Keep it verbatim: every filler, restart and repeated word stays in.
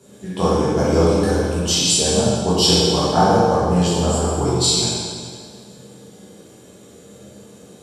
La torre periòdica d'un sistema pot ser governada per més d'una freqüència.